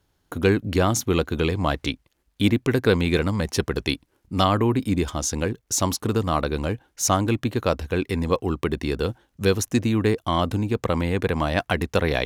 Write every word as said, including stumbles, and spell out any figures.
കൾ ഗ്യാസ് വിളക്കുകളെ മാറ്റി, ഇരിപ്പിട ക്രമീകരണം മെച്ചപ്പെടുത്തി, നാടോടി ഇതിഹാസങ്ങൾ, സംസ്കൃത നാടകങ്ങൾ, സാങ്കൽപ്പിക കഥകൾ എന്നിവ ഉൾപ്പെടുത്തിയത് വ്യവസ്ഥിതിയുടെ ആധുനിക പ്രമേയപരമായ അടിത്തറയായി.